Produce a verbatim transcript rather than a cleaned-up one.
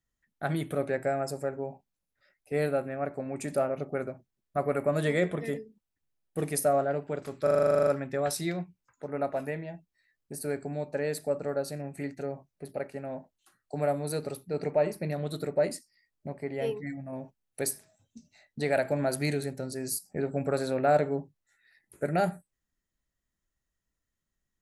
a mi propia cama. Eso fue algo que de verdad me marcó mucho y todavía lo recuerdo. Me acuerdo cuando llegué porque, Ok. porque estaba el aeropuerto totalmente vacío por lo de la pandemia. Estuve como tres, cuatro horas en un filtro, pues para que no, como éramos de otro, de otro país, veníamos de otro país, no querían que Sí. uno, pues, llegara con más virus. Entonces eso fue un proceso largo, pero nada,